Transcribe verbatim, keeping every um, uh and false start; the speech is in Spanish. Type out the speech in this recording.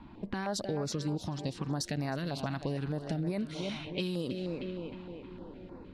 o esos dibujos de forma escaneada las van a poder ver también. Eh,